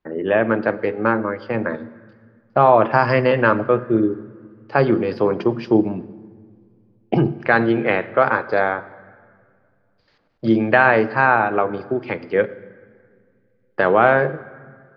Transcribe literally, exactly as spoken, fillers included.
และมันจำเป็นมากน้อยแค่ไหนก็ถ้าให้แนะนำก็คือถ้าอยู่ในโซนชุกชุม การยิงแอดก็อาจจะยิงได้ถ้าเรามีคู่แข่งเยอะแต่ว่า